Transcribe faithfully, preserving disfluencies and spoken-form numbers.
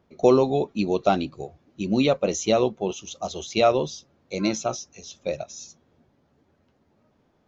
ecólogo y botánico, y muy apreciado por sus asociados en esas esferas.